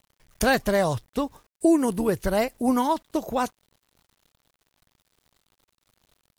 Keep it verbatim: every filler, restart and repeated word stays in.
tre tre otto uno due tre uno otto quattro